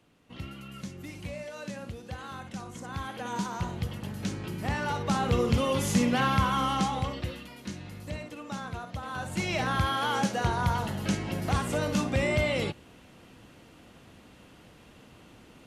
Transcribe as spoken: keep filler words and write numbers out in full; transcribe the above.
Fiquei olhando da calçada, ela parou no sinal, dentro uma rapaziada, passando bem.